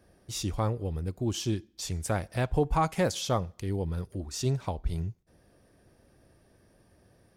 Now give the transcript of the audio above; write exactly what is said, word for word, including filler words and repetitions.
喜欢我们的故事，请在 Apple Podcast 上给我们五星好评。